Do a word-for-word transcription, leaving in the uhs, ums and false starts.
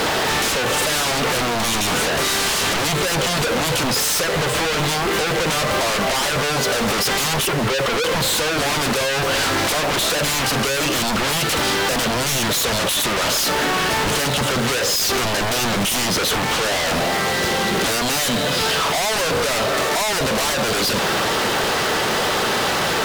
so found and read them. We thank you that we can set before you, open up our Bibles and this ancient book written so long ago, what we're studying today in Greek, and it means so much to us. We thank you for this in the name of Jesus we pray. Amen. All of the, all of the Bible is